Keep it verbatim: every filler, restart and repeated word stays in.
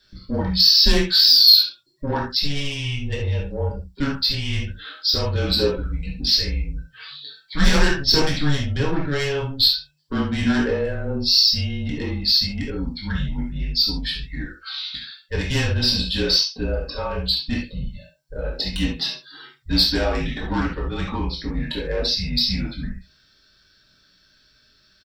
forty-six, fourteen, and one, thirteen. Sum those up and we get the same three hundred seventy-three milligrams per liter as C a C O three would be in solution here. And again, this is just uh, times fifty uh, to get this value to convert it from milliequivalents per liter to as C a C O three.